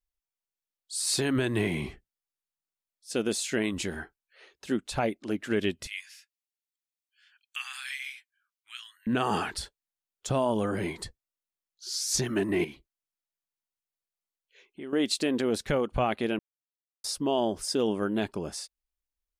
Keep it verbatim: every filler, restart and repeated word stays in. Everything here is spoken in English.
"Simony," said the stranger, through tightly gritted teeth. "I will not tolerate simony." He reached into his coat pocket and pulled a small silver necklace.